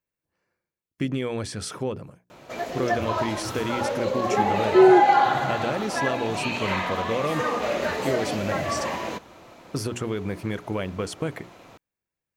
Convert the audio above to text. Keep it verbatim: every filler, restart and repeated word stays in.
Піднімемося сходами. Пройдемо крізь старі скрипучі двері, а далі слабо освітленим коридором, і ось ми на місці. З очевидних міркувань безпеки